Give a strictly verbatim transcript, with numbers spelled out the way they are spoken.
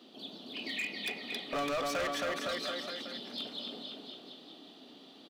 Wrong upside, side, side, side, side.